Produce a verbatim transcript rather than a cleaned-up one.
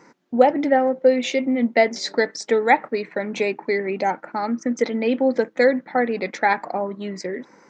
Web developers shouldn't embed scripts directly from jQuery dot com since it enables a third party to track all users.